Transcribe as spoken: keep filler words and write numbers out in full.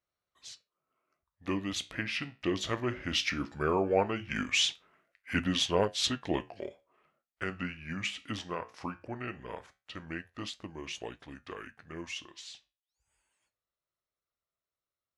Though this patient does have a history of marijuana use, it is not cyclical, and the use is not frequent enough to make this the most likely diagnosis.